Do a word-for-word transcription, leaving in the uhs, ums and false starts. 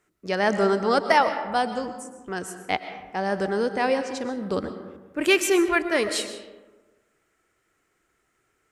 E ela é a dona do hotel, Baduntz. Mas é, ela é a dona do hotel e ela se chama Dona. Por que que isso é importante?